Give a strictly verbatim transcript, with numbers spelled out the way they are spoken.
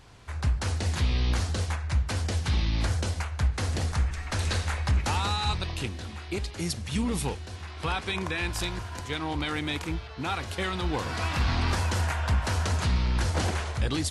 Ah, the kingdom. It is beautiful. Clapping, dancing, general merrymaking, not a care in the world. At least